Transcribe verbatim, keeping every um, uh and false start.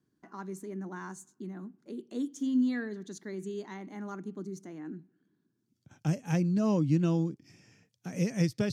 obviously in the last, you know, eight, eighteen years, which is crazy. And, and a lot of people do stay in. I, I know, you know, especially